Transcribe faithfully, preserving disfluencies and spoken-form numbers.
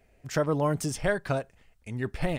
Trevor Lawrence's haircut in your pants.